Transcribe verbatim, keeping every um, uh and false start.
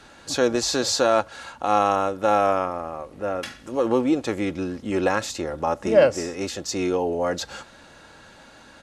So this is uh, uh, the, the, well, we interviewed you last year about the, yes. the Asian C E O Awards.